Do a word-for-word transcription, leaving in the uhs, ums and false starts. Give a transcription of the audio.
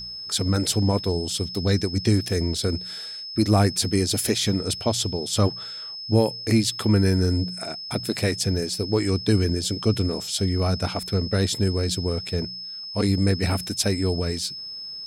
some mental models of the way that we do things, and we'd like to be as efficient as possible. So what he's coming in and advocating is that what you're doing isn't good enough. So you either have to embrace new ways of working, or you maybe have to take your ways